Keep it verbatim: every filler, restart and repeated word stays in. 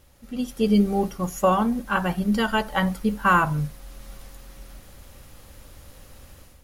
Üblich, die den Motor Vorn-, aber Hinterradantrieb haben.